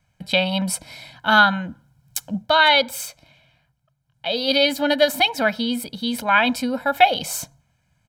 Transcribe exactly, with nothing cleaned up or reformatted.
James. Um, but it is one of those things where he's he's lying to her face.